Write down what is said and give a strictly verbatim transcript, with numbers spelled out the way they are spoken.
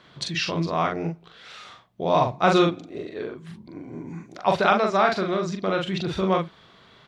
muss ich schon sagen, boah, also äh, auf der anderen Seite ne, sieht man natürlich eine Firma